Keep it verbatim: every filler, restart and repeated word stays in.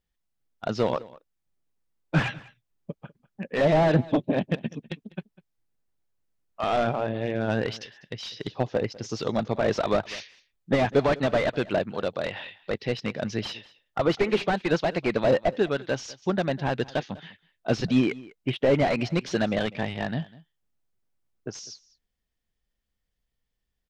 Also, ja, ja, ah, ja, ja, echt. Ich, ich hoffe echt, dass das irgendwann vorbei ist. Aber naja, wir wollten ja bei Apple bleiben oder bei, bei Technik an sich. Aber ich bin gespannt, wie das weitergeht, weil Apple würde das fundamental betreffen. Also die, die stellen ja eigentlich nichts in Amerika her, ne? Das,